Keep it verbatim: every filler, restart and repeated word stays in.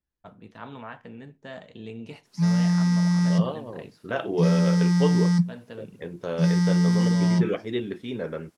بيتعاملوا معاك ان انت اللي نجحت في ثانويه عامه وعملت اللي انت اه عايزه. لا والقدوة فانت من انت انت النظام الجديد بالظبط الوحيد اللي فينا ده.